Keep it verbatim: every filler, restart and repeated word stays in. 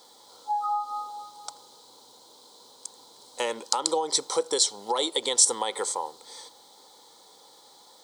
And I'm going to put this right against the microphone.